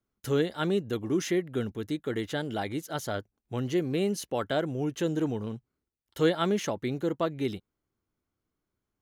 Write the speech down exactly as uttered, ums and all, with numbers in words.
थंय आमी दगडूशेठ गणपती कडेच्यान लागींच आसात, म्हणजे मेन स्पॉटार मुळचंद्र म्हणून. थंय आमी शॉपिंग करपाक गेलीं.